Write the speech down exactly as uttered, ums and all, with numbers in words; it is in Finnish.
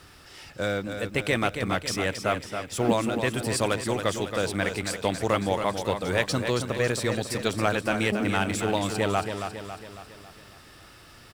tekemättömäksi, että sulla on, tietysti sä olet julkaissut esimerkiksi tuon Puremuo kaksituhattayhdeksäntoista versio, mutta sitten jos me lähdetään miettimään, niin sulla on siellä